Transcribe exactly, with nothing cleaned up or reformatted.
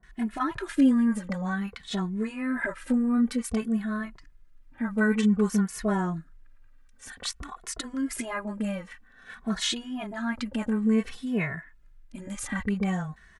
And vital feelings of delight shall rear her form to stately height, her virgin bosom swell. Such thoughts to Lucy I will give, while she and I together live here, in this happy dell.